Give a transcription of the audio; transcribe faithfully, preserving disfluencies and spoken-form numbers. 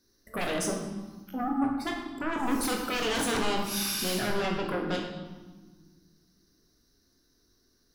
Korjasun. Korjasun, niin on jompikumpi.